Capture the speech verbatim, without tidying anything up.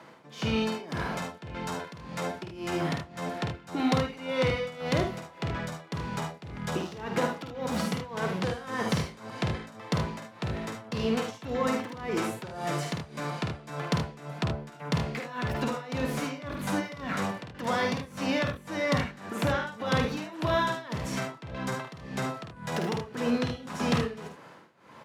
Чи и мой грех. Я готов все отдать и мечтой твоей стать. Как твое сердце, твое сердце завоевать. Твой пленитель.